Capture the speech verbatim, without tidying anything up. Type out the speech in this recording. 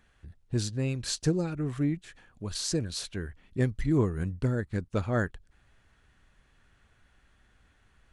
His name, still out of reach, was sinister, impure, and dark at the heart.